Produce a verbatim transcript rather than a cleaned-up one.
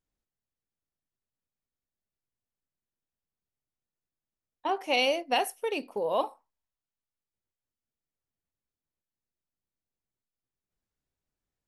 Okay, that's pretty cool.